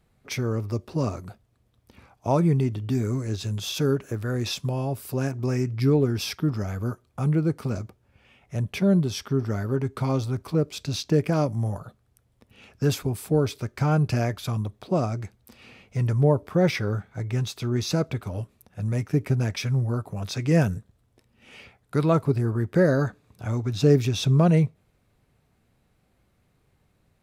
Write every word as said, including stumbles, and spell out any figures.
of the plug. All you need to do is insert a very small flat blade jeweler's screwdriver under the clip and turn the screwdriver to cause the clips to stick out more. This will force the contacts on the plug into more pressure against the receptacle and make the connection work once again. Good luck with your repair. I hope it saves you some money.